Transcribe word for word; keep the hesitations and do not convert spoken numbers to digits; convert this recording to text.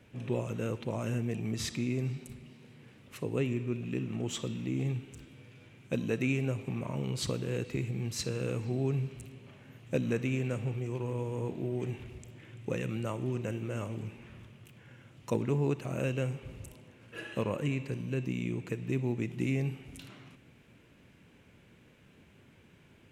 على طعام المسكين فويل للمصلين الذين هم عن صلاتهم ساهون الذين هم يراءون ويمنعون الماعون. قوله تعالى: أرأيت الذي يكذب بالدين